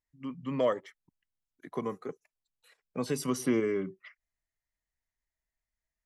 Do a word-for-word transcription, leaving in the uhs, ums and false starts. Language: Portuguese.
do, do norte econômica. Eu não sei se você